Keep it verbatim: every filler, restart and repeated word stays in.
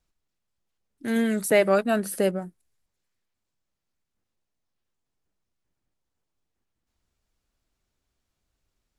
امم سابع، وقفنا عند السابع.